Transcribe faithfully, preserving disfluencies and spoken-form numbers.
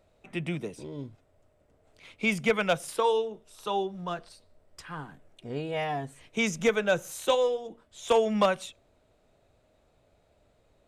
to do this. Mm. He's given us so, so much time. Yes. He's given us so, so much